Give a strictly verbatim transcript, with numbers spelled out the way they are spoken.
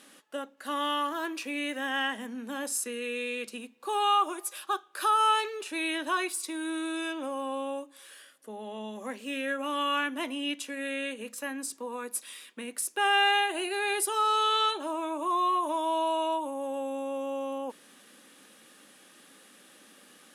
The country then the city courts, a country life's too low. For here are many tricks and sports, mixed beggars all around.